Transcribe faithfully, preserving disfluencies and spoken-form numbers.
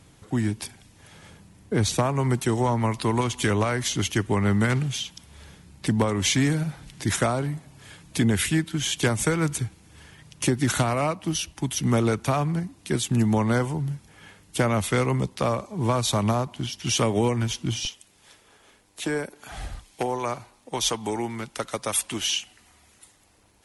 Ακούγεται. Αισθάνομαι κι εγώ αμαρτωλός και ελάχιστος και πονεμένος την παρουσία, τη χάρη, την ευχή τους και αν θέλετε και τη χαρά τους που τους μελετάμε και τους μνημονεύουμε και αναφέρομαι τα βάσανά τους, τους αγώνες τους και όλα όσα μπορούμε τα κατά αυτούς.